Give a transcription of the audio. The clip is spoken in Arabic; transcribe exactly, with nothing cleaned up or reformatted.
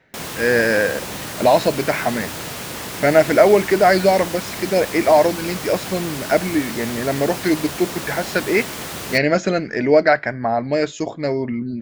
آآ العصب بتاعها مات. فأنا في الأول كده عايز أعرف بس كده إيه الأعراض اللي أنتِ أصلًا قبل يعني لمّا رُحتِ للدكتور كنتِ حاسة بإيه؟ يعني مثلًا الوجع كان مع المَيّة السخنة وال